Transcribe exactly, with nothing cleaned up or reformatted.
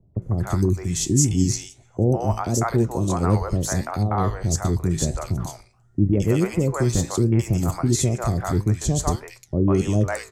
Accomplish is easy. All articles on our website at r s calculation dot com. If you have any questions concerning any pharmaceutical calculation topic, or you would like